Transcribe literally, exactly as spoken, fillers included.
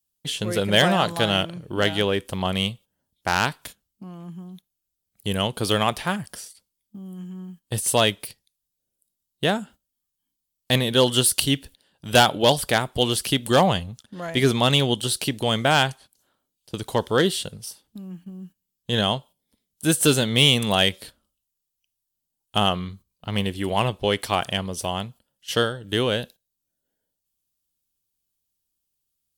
and they're not going to regulate yeah. the money back, mm-hmm. you know, because they're not taxed. Mm-hmm. It's like, yeah. And it'll just keep, that wealth gap will just keep growing. Right. Because money will just keep going back to the corporations. Mm-hmm. You know, this doesn't mean like, um, I mean, if you want to boycott Amazon, sure, do it.